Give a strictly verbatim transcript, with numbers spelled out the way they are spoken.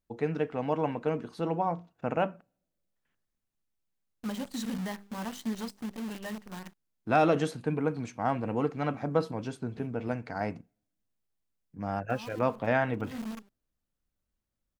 وكندريك لامار لما كانوا بيغسلوا بعض في الراب. ما شفتش غير ده، ما اعرفش ان جاستن تيمبرلانك معاه. لا لا، جاستن تيمبرلانك مش معاهم، ده انا بقولك ان انا بحب اسمع جاستن تيمبرلانك عادي، ما لهاش اه علاقة يعني بال.